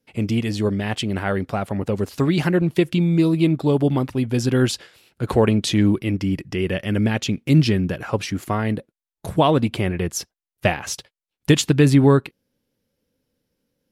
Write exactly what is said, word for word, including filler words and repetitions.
Indeed is your matching and hiring platform with over three hundred fifty million global monthly visitors, according to Indeed data, and a matching engine that helps you find quality candidates fast. Ditch the busy work